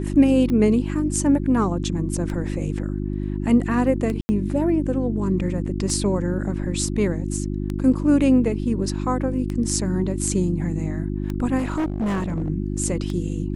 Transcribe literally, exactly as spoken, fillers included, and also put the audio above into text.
made many handsome acknowledgments of her favor, and added that he very little wondered at the disorder of her spirits, concluding that he was heartily concerned at seeing her there. "But I hope, madam," said he,